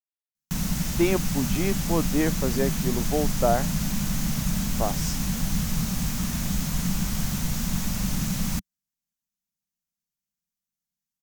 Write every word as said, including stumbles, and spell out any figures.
tempo de poder fazer aquilo voltar, faça.